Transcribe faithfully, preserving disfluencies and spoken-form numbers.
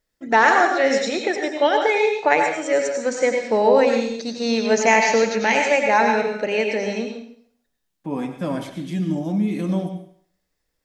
Dá outras dicas? Me conta aí quais museus que você foi, o que, que você achou de mais legal em Ouro Preto aí. Pô, então, acho que de nome eu não.